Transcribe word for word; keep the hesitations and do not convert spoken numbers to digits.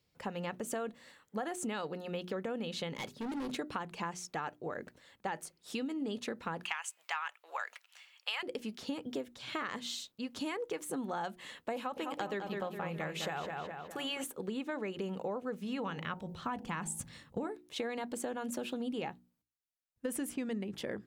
Coming episode, let us know when you make your donation at human nature podcast dot org. That's human nature podcast dot org. And if you can't give cash, you can give some love by helping, helping other, other people, people find, find our show. show. Please leave a rating or review on Apple Podcasts or share an episode on social media. This is Human Nature,